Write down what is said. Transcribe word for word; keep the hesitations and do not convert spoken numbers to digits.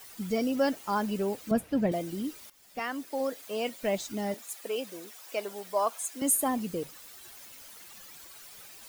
Deliver ಆಗಿರೋ ವಸ್ತುಗಳಲ್ಲಿ camphor air freshener ಸ್ಪ್ರೇದು ಕೆಲವು ಬಾಕ್ಸ್ ಮಿಸ್ ಆಗಿದೆ.